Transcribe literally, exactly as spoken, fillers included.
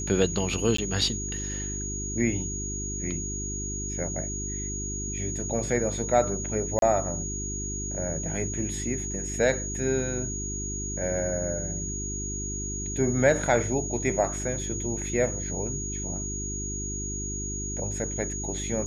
Ils peuvent être dangereux, j'imagine. Oui, oui, c'est vrai. Je te conseille dans ce cas de prévoir euh, des répulsifs d'insectes, euh, de te mettre à jour côté vaccin, surtout fièvre jaune, tu vois. Donc, cette précaution